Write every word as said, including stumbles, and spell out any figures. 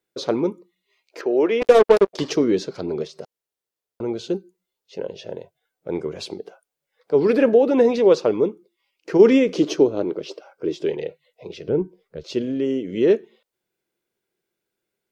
삶은 교리라고 하는 기초 위에서 갖는 것이다 하는 것은 지난 시간에 언급을 했습니다. 그러니까 우리들의 모든 행실과 삶은 교리에 기초한 것이다. 그리스도인의 행실은 그러니까 진리 위에